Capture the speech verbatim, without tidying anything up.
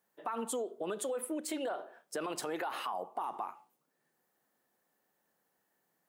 帮助我们作为父亲的怎么成为一个好爸爸。